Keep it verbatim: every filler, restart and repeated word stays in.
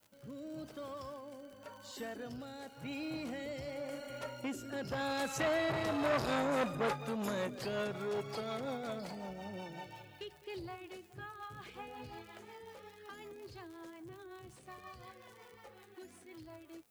हूँ तो शर्माती है इस अदा से मोहब्बत मैं करता हूँ। एक लड़का है अनजाना सा, उस लड़के